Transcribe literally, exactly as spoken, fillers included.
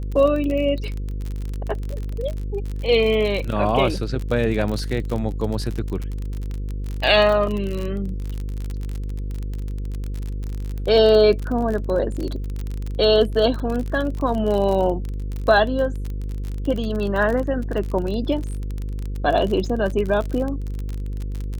Spoiler. eh, no, okay. Eso se puede, digamos que, ¿cómo, cómo se te ocurre? Um, eh, ¿Cómo le puedo decir? Eh, se juntan como varios criminales, entre comillas, para decírselo así rápido,